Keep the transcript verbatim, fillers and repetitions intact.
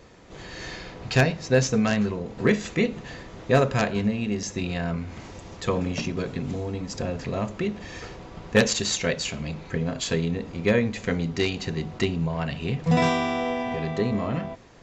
Okay, so that's the main little riff bit. The other part you need is the um, told me she worked in the morning and started to laugh bit. That's just straight strumming pretty much. So you, you're going to, from your D to the D minor here. You go to D minor,